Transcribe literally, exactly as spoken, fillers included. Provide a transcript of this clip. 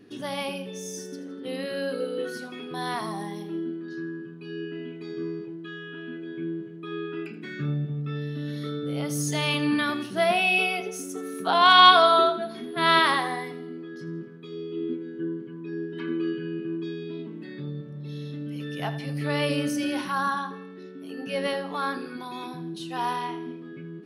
place to lose your mind. This ain't no place to fall behind. Pick up your crazy heart and give it one more try.